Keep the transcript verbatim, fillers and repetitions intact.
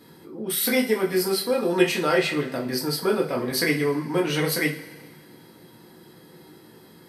У среднего бизнесмена, у начинающего или там бизнесмена, там, или среднего менеджера, среднего